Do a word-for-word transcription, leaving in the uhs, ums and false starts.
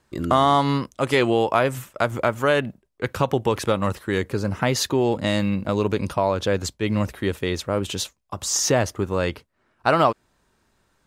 In the- um. Okay. Well, I've I've I've read a couple books about North Korea because in high school and a little bit in college, I had this big North Korea phase where I was just obsessed with like I don't know.